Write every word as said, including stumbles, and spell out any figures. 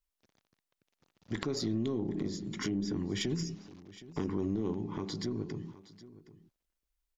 Because you know his dreams and wishes, and will know how to deal with them.